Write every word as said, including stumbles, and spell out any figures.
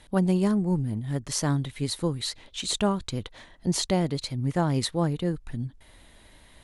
When the young woman heard the sound of his voice, she started and stared at him with eyes wide open.